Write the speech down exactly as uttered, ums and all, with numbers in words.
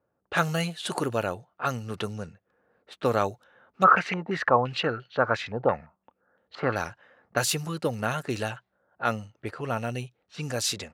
थांनाय सुक्रुबाराव आं नुदोंमोन स्ट'रआव माखासे डिसकाउन्ट सेल जागासिनो दं। सेलआ दासिमबो दं ना गैला आं बेखौ लानानै जिंगा सिदों।